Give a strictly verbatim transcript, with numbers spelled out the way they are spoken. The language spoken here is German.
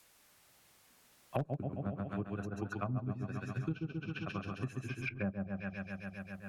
Aufgenommen wurde das Programm durch das